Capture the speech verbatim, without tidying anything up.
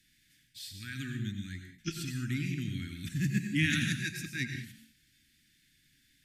slather them in like sardine oil. Yeah. It's like,